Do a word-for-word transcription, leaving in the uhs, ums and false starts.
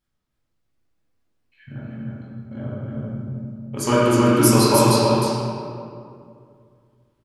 Ja, ja. Also, du, du bist aus Holz.